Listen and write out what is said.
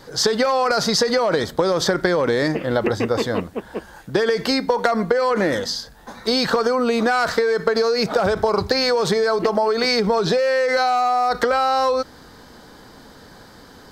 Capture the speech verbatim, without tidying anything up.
Señoras y señores, puedo ser peor, ¿eh? En la presentación. Del equipo Campeones, hijo de un linaje de periodistas deportivos y de automovilismo, llega Claudio.